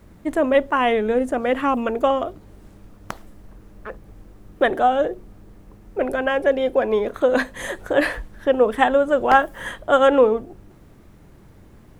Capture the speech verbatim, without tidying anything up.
ที่จะไม่ไปหรือเรื่องที่จะไม่ทำมันก็มันก็มันก็น่าจะดีกว่านี้คือคือคือหนูแค่รู้สึกว่าเออหนู